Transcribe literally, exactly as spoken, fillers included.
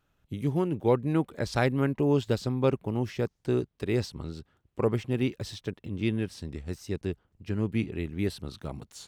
یِہُنٛد گۄڈٕنیُک اسائنمنٹ اوس دسمبر کنۄہ شیتھ تہٕ ترے ہَس منٛز پروبیشنری اسسٹنٹ انجینئر سٕنٛدِ حیثیتہٕ جنوبی ریلوییَس منٛز گٲمٕژ۔